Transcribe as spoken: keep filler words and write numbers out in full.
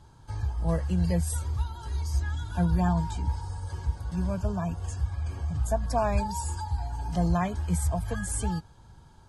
or in this around you. You are the light. And sometimes the light is often seen